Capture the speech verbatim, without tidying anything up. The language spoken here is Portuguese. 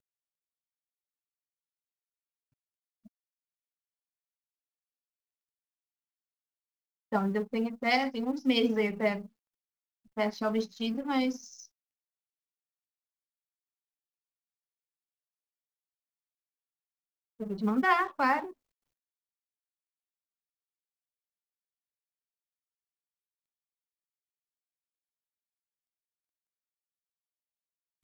Então, ainda tem até, tem uns meses aí até, até achar o vestido, mas eu vou te mandar, claro.